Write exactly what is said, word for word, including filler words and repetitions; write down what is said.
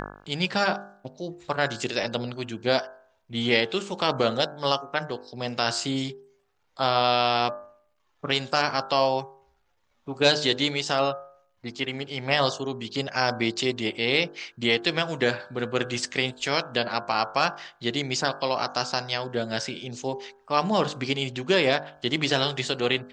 Ini Kak, aku pernah diceritain temenku juga. Dia itu suka banget melakukan dokumentasi eh, perintah atau tugas. Jadi misal dikirimin email suruh bikin A, B, C, D, E, dia itu memang udah bener-bener di screenshot dan apa-apa. Jadi misal kalau atasannya udah ngasih info, kamu harus bikin ini juga ya. Jadi bisa langsung disodorin